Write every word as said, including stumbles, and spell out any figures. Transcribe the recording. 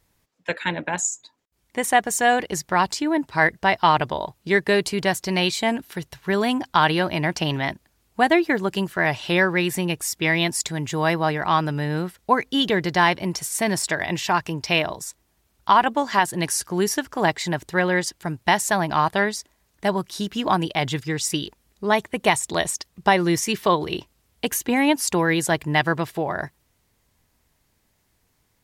the kind of best. This episode is brought to you in part by Audible, your go-to destination for thrilling audio entertainment. Whether you're looking for a hair-raising experience to enjoy while you're on the move or eager to dive into sinister and shocking tales, Audible has an exclusive collection of thrillers from best-selling authors that will keep you on the edge of your seat, like The Guest List by Lucy Foley. Experience stories like never before.